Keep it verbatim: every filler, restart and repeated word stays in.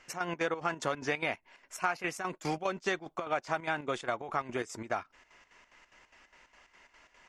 상대로 한 전쟁에 사실상 두 번째 국가가 참여한 것이라고 강조했습니다.